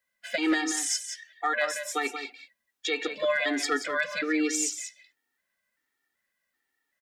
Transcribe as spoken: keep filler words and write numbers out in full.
famous artists like Jacob Lawrence or Dorothy Reese.